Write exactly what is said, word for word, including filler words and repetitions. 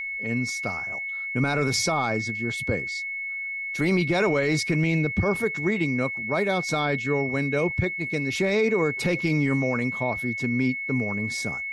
in style, no matter the size of your space. Dreamy getaways can mean the perfect reading nook right outside your window, picnic in the shade, or taking your morning coffee to meet the morning sun.